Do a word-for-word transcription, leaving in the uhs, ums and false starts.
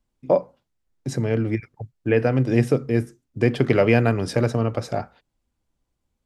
Oh, se me había olvidado completamente. De eso es, de hecho, que lo habían anunciado la semana pasada.